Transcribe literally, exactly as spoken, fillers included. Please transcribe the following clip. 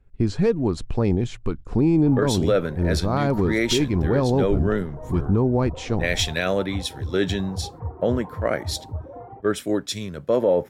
His head was plainish but clean and Verse bony, eleven, and his eye was big and well no open, room with no white shawl. Nationalities, religions, only Christ. Verse fourteen, above all